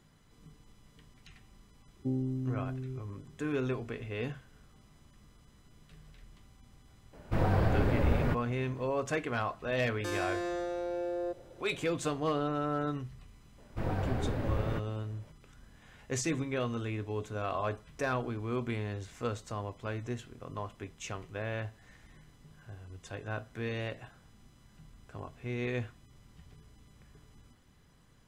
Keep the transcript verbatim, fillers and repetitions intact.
Right, um, do a little bit here. Don't get hit by him. Oh, take him out. There we go. We killed someone. We killed someone. Let's see if we can get on the leaderboard to that. I doubt we will be. It's the first time I played this. We've got a nice big chunk there. Uh, we'll take that bit. Come up here.